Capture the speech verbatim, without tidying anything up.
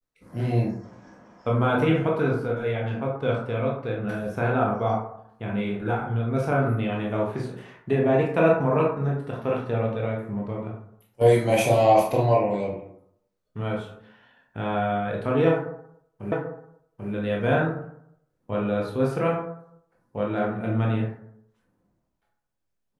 امم. طب ما تيجي نحط يعني نحط اختيارات سهلة على بعض. يعني لا م- مثلا يعني لو في س... ده يبقى ليك ثلاث مرات ان انت تختار اختيارات. ايه رأيك في الموضوع ده؟ طيب ماشي، انا هختار مرة يلا. ماشي. آه ايطاليا ولا ولا اليابان ولا سويسرا ولا المانيا؟